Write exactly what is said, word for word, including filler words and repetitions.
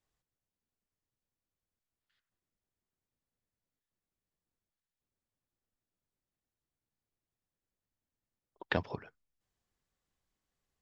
Aucun problème.